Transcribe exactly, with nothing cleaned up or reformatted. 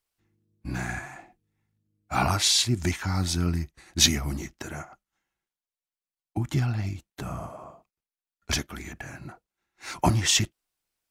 Ne, hlasy vycházely z jeho nitra. Udělej to, řekl jeden. Oni si